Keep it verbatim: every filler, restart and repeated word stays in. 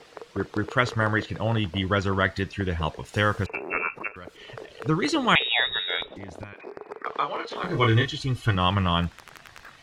Re repressed memories can only be resurrected through the help of therapists. The reason why is that I want to talk about an interesting phenomenon